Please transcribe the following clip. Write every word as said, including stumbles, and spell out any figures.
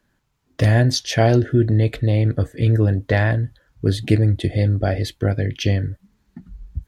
Dan's childhood nickname of England Dan was given to him by his brother Jim.